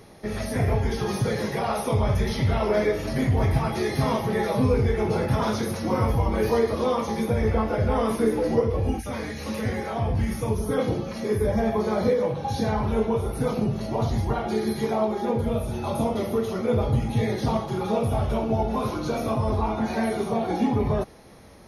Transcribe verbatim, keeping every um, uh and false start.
No bitch respect to God, so my dick she got ready. Big boy confident, confident, a hood nigga but conscious. Where I'm from, they break the lunch, cause they ain't got that nonsense. Worth the hoops, I ain't can it all be so simple. Is it heaven or hell? Shaolin was a temple. While she's rapping, niggas get out with no guts. I'm talking French vanilla, pecan, chocolate, deluxe. I don't want much, but just to unlock these angels of the universe.